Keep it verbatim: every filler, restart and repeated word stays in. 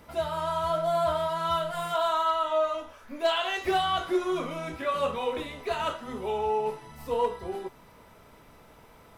誰か空虚の輪郭をそっと